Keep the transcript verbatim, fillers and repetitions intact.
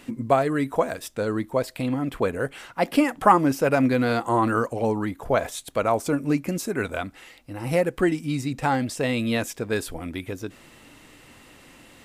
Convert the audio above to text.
by request. The request came on Twitter. I can't promise that I'm going to honor all requests, but I'll certainly consider them. And I had a pretty easy time saying yes to this one because it